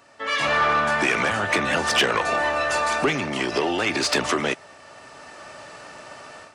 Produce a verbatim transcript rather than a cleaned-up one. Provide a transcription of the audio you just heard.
The American Health Journal, bringing you the latest information.